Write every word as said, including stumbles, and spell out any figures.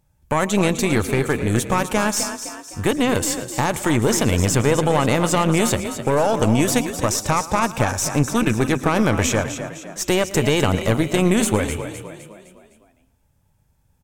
Barging into your favorite news podcasts? Good news. Ad-free listening is available on Amazon Music, or all the music plus top podcasts included with your Prime membership. Stay up to date on everything newsworthy.